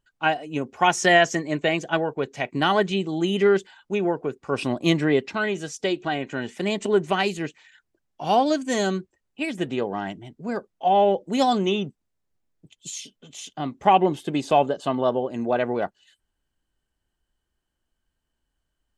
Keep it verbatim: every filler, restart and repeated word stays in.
I, you know, process and, and things. I work with technology leaders. We work with personal injury attorneys, estate planning attorneys, financial advisors. All of them. Here's the deal, Ryan, man. We're all, we all need um, problems to be solved at some level in whatever we are.